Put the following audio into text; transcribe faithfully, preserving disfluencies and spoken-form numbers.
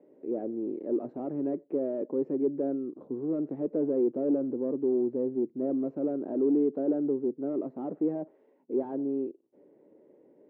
يعني الأسعار هناك كويسة جدا، خصوصا في حتة زي تايلاند برضو زي فيتنام مثلا. قالوا لي تايلاند وفيتنام الأسعار فيها يعني